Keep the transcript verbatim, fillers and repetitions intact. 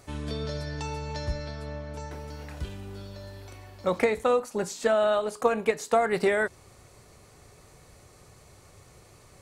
Okay, folks, let's uh, let's go ahead and get started here.